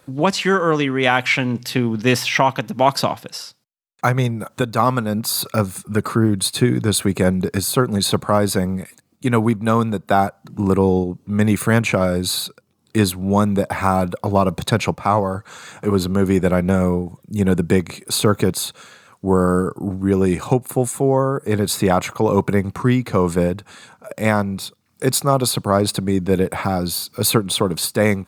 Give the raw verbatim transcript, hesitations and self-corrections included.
What's your early reaction to this shock at the box office? I mean, the dominance of The Croods two this weekend is certainly surprising. You know, we've known that that little mini franchise is one that had a lot of potential power. It was a movie that I know, you know, the big circuits were really hopeful for in its theatrical opening pre-COVID. And it's not a surprise to me that it has a certain sort of staying